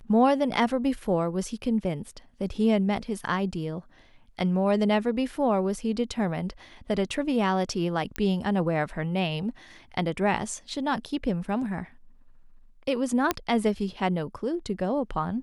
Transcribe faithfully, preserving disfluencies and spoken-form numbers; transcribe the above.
More than ever before was he convinced that he had met his ideal, and more than ever before was he determined that a triviality like being unaware of her name and address should not keep him from her. It was not as if he had no clue to go upon.